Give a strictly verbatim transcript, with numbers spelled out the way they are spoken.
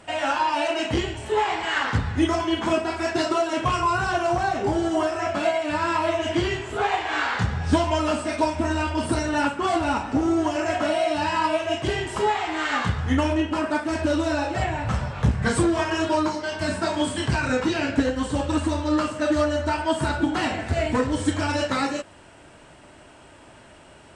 En equipo suena. Y no me importa que te duele el palmarero, wey. U R B A en equipo suena. Somos los que controlamos en la escuela. U R B A en equipo suena. Y no me importa que te duela, yeah. Que suban el volumen, que esta música reviente. Nosotros somos los que violentamos a tu mente. Por música de calle.